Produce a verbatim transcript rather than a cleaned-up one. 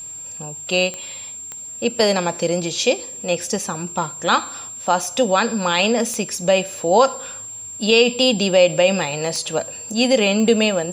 Okay, இப்போ இது நம்ம தெரிஞ்சிச்சு. நெக்ஸ்ட்டு சம் பார்க்கலாம். First one minus six by four eighty divide by minus twelve. இது ரெண்டுமே வந்து